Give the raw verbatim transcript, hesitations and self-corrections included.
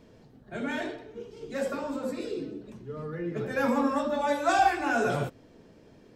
Amén. Ya estamos así. El teléfono no te va a ayudar en nada.